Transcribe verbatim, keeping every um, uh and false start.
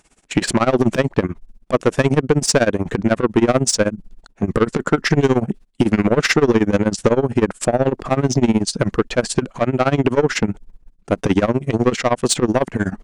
She smiled and thanked him, but the thing had been said and could never be unsaid, and Bertha Kircher knew, even more surely than as though he had fallen upon his knees and protested undying devotion, that the young English officer loved her